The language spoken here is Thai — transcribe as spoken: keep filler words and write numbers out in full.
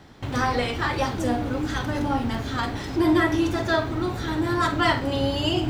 ได้เลยค่ะอยากเจอคุณลูกค้าบ่อยๆนะคะนานๆทีจะเจอคุณลูกค้าน่ารักแบบนี้